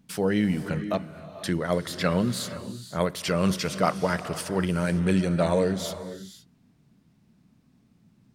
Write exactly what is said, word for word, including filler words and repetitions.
for you. You can up to Alex Jones. Alex Jones just got whacked with forty-nine million dollars